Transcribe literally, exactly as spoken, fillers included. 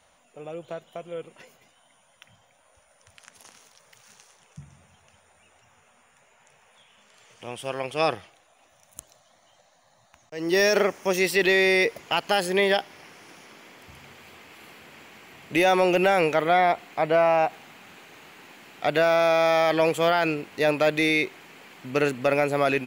terlalu barbar lur. Longsor longsor. Banjir posisi di atas ini ya. Dia menggenang karena ada ada longsoran yang tadi berbarengan sama lindung.